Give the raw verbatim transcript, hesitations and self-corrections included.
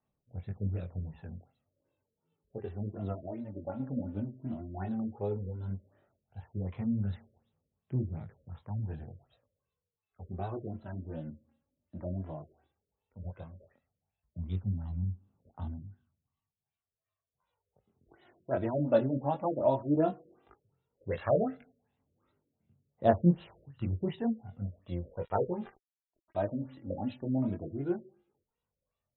Você comprar como sempre. Oder so unser eigene Gedanken und Wünschen und Meinungen folgen, sondern dass wir erkennen, dass du sagst, was dein Wille ist. Offenbare uns deinen Willen in deinem Wort. Zum Dank. In diesem Namen. Amen. Ja, wir haben bei diesem Vortrag auch wieder Weshalb. Erstens die Geschichte und die Verbreitung. Zweitens Übereinstimmung mit der Bibel.